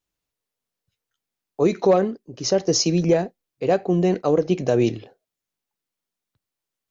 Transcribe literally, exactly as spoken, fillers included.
Ohikoan, gizarte zibila erakundeen aurretik dabil.